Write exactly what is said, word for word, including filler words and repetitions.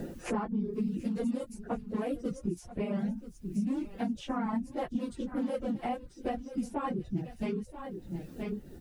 Suddenly, in the midst of greatest despair, youth and chance led me to commit an act that decided my fate.